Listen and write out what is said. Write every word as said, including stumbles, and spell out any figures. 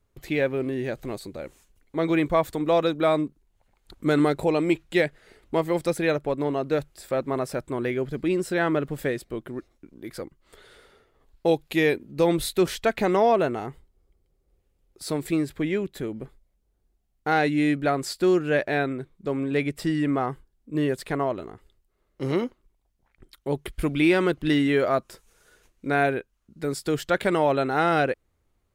tv och nyheterna och sånt där. Man går in på Aftonbladet ibland, men man kollar mycket. Man får oftast reda på att någon har dött för att man har sett någon lägga upp det på Instagram eller på Facebook liksom. Och eh, de största kanalerna som finns på YouTube är ju ibland större än de legitima nyhetskanalerna. Mm. Och problemet blir ju att när den största kanalen är